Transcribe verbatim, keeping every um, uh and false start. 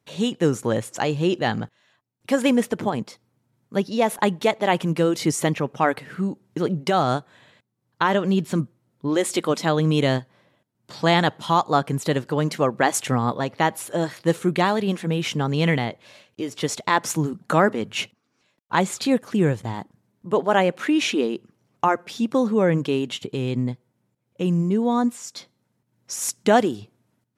hate those lists. I hate them because they miss the point. Like, yes, I get that I can go to Central Park. Who, like, duh. I don't need some listicle telling me to plan a potluck instead of going to a restaurant. Like, that's uh, the frugality information on the internet is just absolute garbage. I steer clear of that. But what I appreciate are people who are engaged in a nuanced study